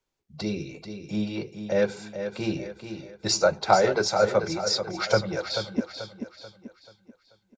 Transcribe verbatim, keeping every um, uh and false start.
D, E, F, G ist ein Teil des Alphabets buchstabiert.